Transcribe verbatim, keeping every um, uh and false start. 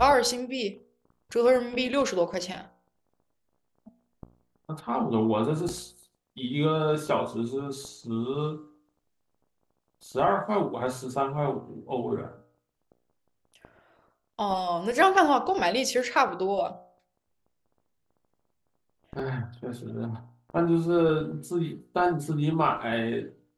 二新币，折合人民币六十多块钱。那差不多，我这是一个小时是十十二块五还是十三块五欧元？哦，那这样看的话，购买力其实差不多。哎，确实，但就是自己，但你自己买，